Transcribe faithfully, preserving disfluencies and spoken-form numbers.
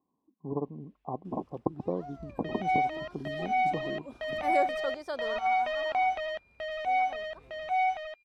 wurden Addis Abeba wegen technischer Probleme überholt.